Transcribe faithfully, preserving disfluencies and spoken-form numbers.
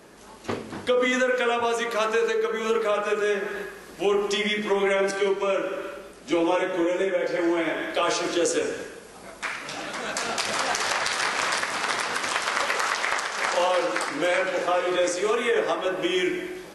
कभी इधर कलाबाजी खाते थे, कभी उधर खाते थे। वो टीवी प्रोग्राम्स के ऊपर जो हमारे कुरेले बैठे हुए हैं काशिफ जैसे, और महर बुखारी जैसी, और ये हामिद मीर